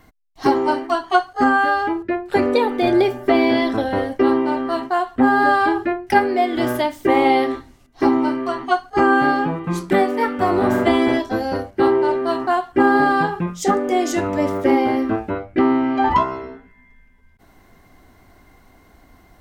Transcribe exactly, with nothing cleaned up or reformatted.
Ha ha ha ha ha. Regardez-les faire. Ha ha ha ha ha. Comme elles le savent faire. Ha ha ha ha ha. Je préfère pas m'en faire. Ha ha ha ha ha. Chanter je préfère.